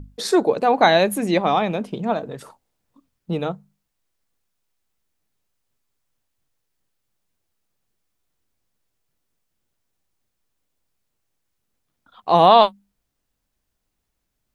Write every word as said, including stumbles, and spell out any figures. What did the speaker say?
试过，但我感觉自己好像也能停下来那种。你呢？哦